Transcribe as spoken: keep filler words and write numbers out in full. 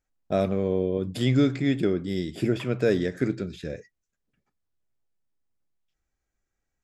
あの、神宮球場に広島対ヤクルトの試合。